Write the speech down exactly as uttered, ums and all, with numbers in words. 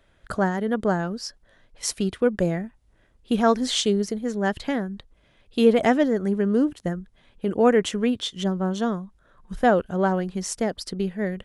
Clad in a blouse, his feet were bare. He held his shoes in his left hand. He had evidently removed them in order to reach Jean Valjean without allowing his steps to be heard.